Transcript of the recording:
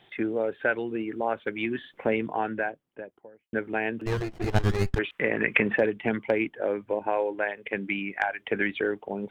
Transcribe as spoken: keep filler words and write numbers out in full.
to uh, settle the loss of use claim on that, that portion of land, nearly three hundred acres, and it can set a template of uh, how land can be added to the reserve going